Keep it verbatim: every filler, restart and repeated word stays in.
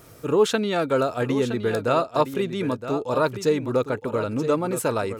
ರೋಶನಿಯಾಗಳ ಅಡಿಯಲ್ಲಿ ಬೆಳೆದ ಅಫ್ರಿದಿ ಮತ್ತು ಒರಾಕ್ಜೈ ಬುಡಕಟ್ಟುಗಳನ್ನು ದಮನಿಸಲಾಯಿತು.